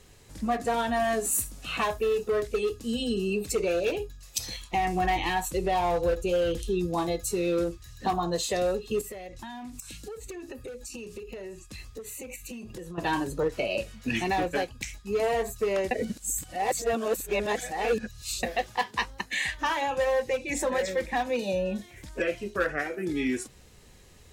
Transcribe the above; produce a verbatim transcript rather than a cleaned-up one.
Madonna's happy birthday Eve today. And when I asked about what day he wanted to come on the show, he said, um, let's do it the fifteenth because the sixteenth is Madonna's birthday. And I was like, yes, bitch. That's the most game I say. Hi, Abed. Thank you so much for coming. Thank you for having me.